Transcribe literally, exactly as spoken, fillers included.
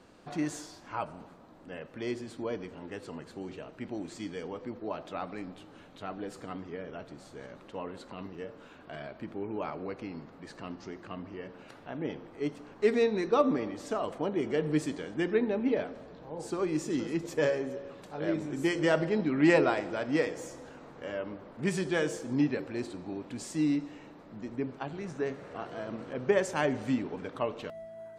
Artists have uh, places where they can get some exposure. People will see there, where people who are traveling, travelers come here, that is, uh, tourists come here, uh, people who are working in this country come here. I mean, it, even the government itself, when they get visitors, they bring them here. Oh, so you see, it, uh, um, they, they are beginning to realize that, yes, um, visitors need a place to go to see the, the, at least the, uh, um, a bird's eye view of the culture.